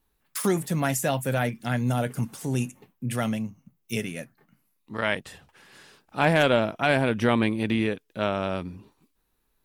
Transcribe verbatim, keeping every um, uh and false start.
prove to myself that I, I'm not a complete drumming idiot. Right. I had a I had a drumming idiot um,